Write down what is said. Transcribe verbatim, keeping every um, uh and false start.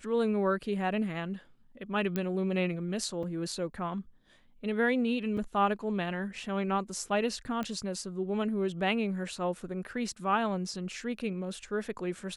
drooling the work he had in hand. It might have been illuminating a missile, he was so calm. In a very neat and methodical manner, showing not the slightest consciousness of the woman who was banging herself with increased violence and shrieking most terrifically for